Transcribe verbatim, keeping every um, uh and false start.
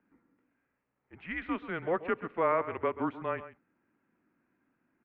And Jesus in Mark chapter five and about verse nine,